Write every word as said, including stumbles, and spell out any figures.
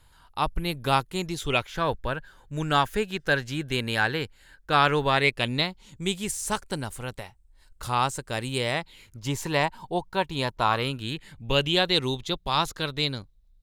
अपने गाह्कें दी सुरक्षा उप्पर मुनाफे गी तरजीह् देने आह्‌ले कारोबारें कन्नै मिगी सख्त नफरत ऐ, खास करियै जिसलै ओह् घटिया तारें गी बधिया दे रूप च पास करदे न।